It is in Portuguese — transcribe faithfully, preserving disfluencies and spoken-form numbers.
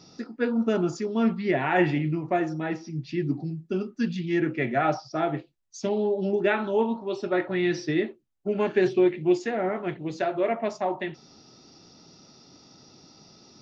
Fico perguntando se uma viagem não faz mais sentido com tanto dinheiro que é gasto, sabe? São um lugar novo que você vai conhecer com uma pessoa que você ama, que você adora passar o tempo